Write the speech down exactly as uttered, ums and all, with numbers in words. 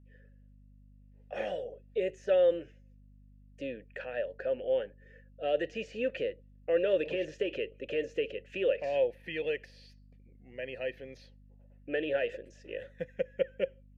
Oh, it's, um... Dude, Kyle, come on. Uh, the T C U kid. Or no, the Kansas State kid. The Kansas State kid. Felix. Oh, Felix. Many hyphens. Many hyphens, yeah.